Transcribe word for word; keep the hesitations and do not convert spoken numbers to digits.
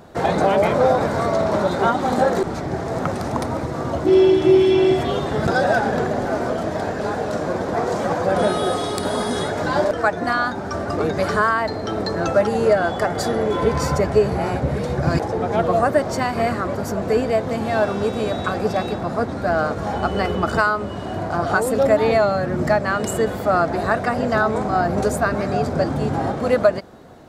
पटना बिहार बड़ी cultural rich जगह है, बहुत अच्छा है। हम तो सुनते ही रहते हैं और उम्मीद है आगे जाके बहुत अपना एक मकाम हासिल करे और उनका नाम सिर्फ बिहार का ही नाम हिंदुस्तान में नहीं बल्कि पूरे बड़े